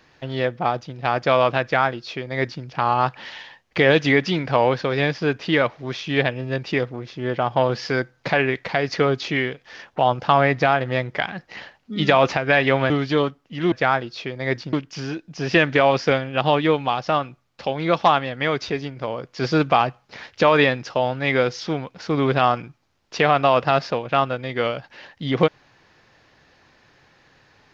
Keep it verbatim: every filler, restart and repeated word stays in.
半夜把警察叫到他家里去，那个警察给了几个镜头，首先是剃了胡须，很认真剃了胡须，然后是开始开车去往汤唯家里面赶，一嗯脚踩在油门就一路家里去，那个警就直直线飙升，然后又马上同一个画面没有切镜头，只是把焦点从那个速速度上切换到他手上的那个已婚